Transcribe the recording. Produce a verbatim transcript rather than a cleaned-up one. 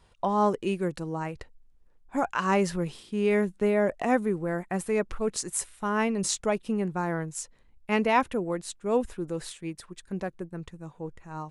all eager delight. Her eyes were here, there, everywhere as they approached its fine and striking environs, and afterwards drove through those streets which conducted them to the hotel.